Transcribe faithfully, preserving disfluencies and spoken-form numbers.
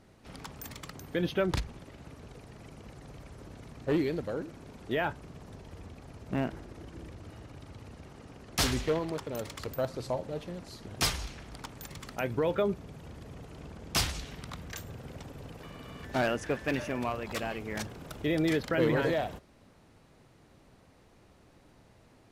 Finished him. Are you in the bird? Yeah. Yeah. Did you kill him with a suppressed assault by chance? No. I broke him. Alright, let's go finish him while they get out of here. He didn't leave his friend Wait, behind. Yeah.